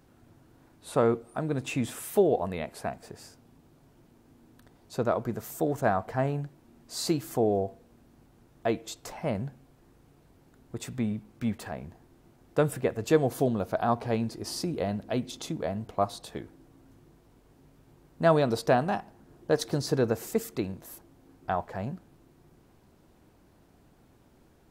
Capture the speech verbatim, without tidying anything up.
So I'm going to choose four on the x-axis. So that will be the fourth alkane, C four H ten, which would be butane. Don't forget the general formula for alkanes is C N H two N plus two. Now we understand that, let's consider the fifteenth alkane.